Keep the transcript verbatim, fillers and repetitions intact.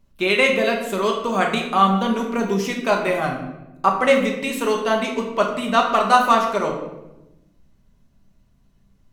ਕਿਹੜੇ ਗਲਤ ਸਰੋਤ ਤੁਹਾਡੀ ਆਮਦਨ ਨੂੰ ਪ੍ਰਦੂਸ਼ਿਤ ਕਰਦੇ ਹਨ? ਆਪਣੇ ਵਿੱਤੀ ਸਰੋਤਾਂ ਦੀ ਉਤਪਤੀ ਦਾ ਪਰਦਾਫਾਸ਼ ਕਰੋ।